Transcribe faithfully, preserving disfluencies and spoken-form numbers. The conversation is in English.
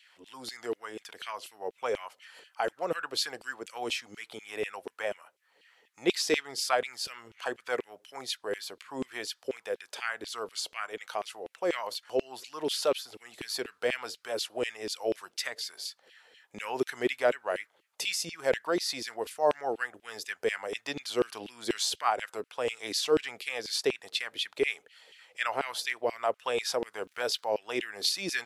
losing their way into the college football playoff. I one hundred percent agree with O S U making it in over Bama. Nick Saban citing some hypothetical point spreads to prove his point that the Tide deserve a spot in the college football playoffs holds little substance when you consider Bama's best win is over Texas. No, the committee got it right. T C U had a great season with far more ranked wins than Bama. It didn't deserve to lose their spot after playing a surging Kansas State in the championship game. And Ohio State, while not playing some of their best ball later in the season,